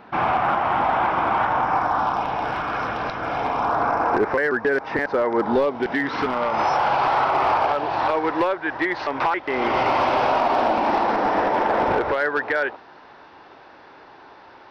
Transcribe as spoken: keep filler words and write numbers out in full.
If I ever get a chance, I would love to do some, I, I would love to do some hiking. If I ever got a